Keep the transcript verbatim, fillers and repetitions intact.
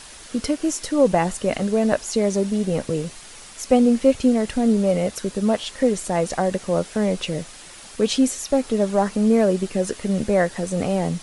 He took his tool basket and went upstairs obediently, spending fifteen or twenty minutes with a much criticized article of furniture, which he suspected of rocking merely because it couldn't bear Cousin Anne.